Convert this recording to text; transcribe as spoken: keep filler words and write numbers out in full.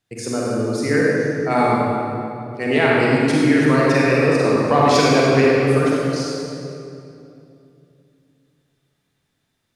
make some other moves here. Um, and yeah, maybe two years Ryan Tannehill's gone. Probably should have never made it in the first place.